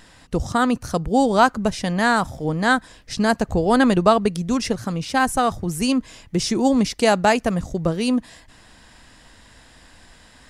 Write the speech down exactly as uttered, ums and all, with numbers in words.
תוכם התחברו רק בשנה האחרונה, שנת הקורונה. מדובר בגידול של חמישה עשר אחוז בשיעור משקי הבית המחוברים